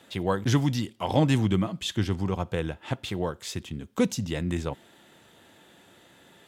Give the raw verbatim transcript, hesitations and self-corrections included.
Happy Work. Je vous dis rendez-vous demain, puisque je vous le rappelle, Happy Work, c'est une quotidienne désormais.